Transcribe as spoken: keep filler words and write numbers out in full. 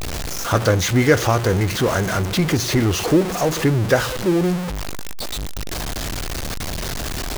Hat dein Schwiegervater nicht so ein antikes Teleskop auf dem Dachboden?